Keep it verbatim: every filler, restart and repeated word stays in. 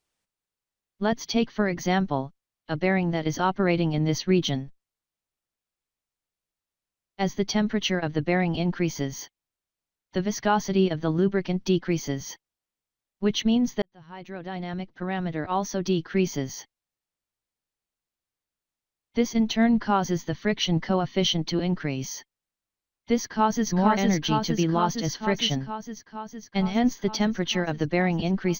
Let's take for example, a bearing that is operating in this region. As the temperature of the bearing increases, the viscosity of the lubricant decreases, which means that the hydrodynamic parameter also decreases. This in turn causes the friction coefficient to increase. This causes more energy to be lost as friction, and hence the temperature of the bearing increases.